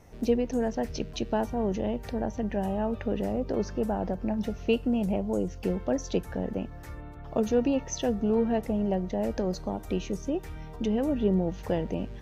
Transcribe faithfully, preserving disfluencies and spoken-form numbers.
जब ये थोड़ा सा चिपचिपा सा हो जाए, थोड़ा सा ड्राई आउट हो जाए, तो उसके बाद अपना जो फेक नेल है वो इसके ऊपर स्टिक कर दें। और जो भी एक्स्ट्रा ग्लू है कहीं लग जाए तो उसको आप टिश्यू से जो है वो रिमूव कर दें।